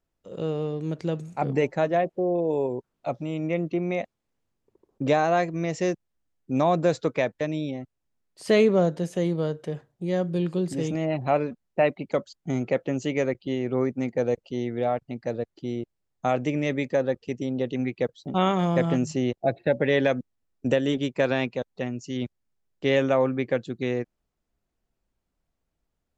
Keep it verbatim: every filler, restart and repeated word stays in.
अ, मतलब अब देखा जाए तो अपनी इंडियन टीम में ग्यारह में से नौ दस तो कैप्टन ही है, सही बात है, सही बात है, ये आप बिल्कुल सही। जिसने हर टाइप की कप कैप्टनसी कर रखी। रोहित ने कर रखी, विराट ने कर रखी, हार्दिक ने भी कर रखी थी इंडिया टीम की कैप्टन हाँ हाँ हाँ। कैप्टनसी। अक्षर पटेल अब दिल्ली की कर रहे हैं कैप्टनसी। के एल राहुल भी कर चुके हैं।